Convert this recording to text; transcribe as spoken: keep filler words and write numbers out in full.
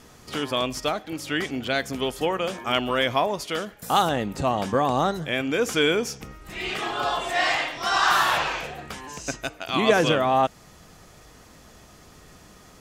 On Stockton Street in Jacksonville, Florida. I'm Ray Hollister. I'm Tom Braun. And this is People Tech Live! You awesome. guys are awesome.